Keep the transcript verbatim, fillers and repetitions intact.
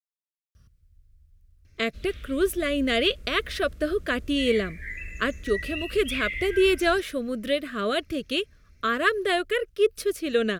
একটা ক্রুজ লাইনারে এক সপ্তাহ কাটিয়ে এলাম, আর চোখেমুখে ঝাপটা দিয়ে যাওয়া সমুদ্রের হাওয়ার থেকে আরামদায়ক আর কিচ্ছু ছিল না।